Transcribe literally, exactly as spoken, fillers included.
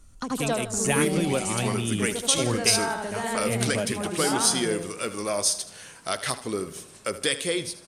I think exactly what I need. One of the great achievements of, of collective diplomacy over the, over the last uh, couple of, of decades.